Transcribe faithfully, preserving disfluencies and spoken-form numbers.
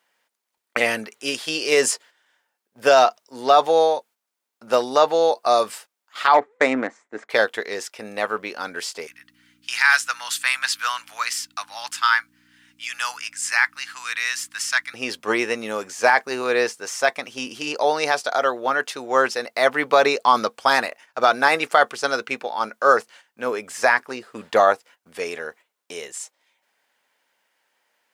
And he is the level, the level of how famous this character is can never be understated. He has the most famous villain voice of all time. You know exactly who it is the second he's breathing. You know exactly who it is the second he, he only has to utter one or two words, and everybody on the planet, about ninety-five percent of the people on Earth, know exactly who Darth Vader is.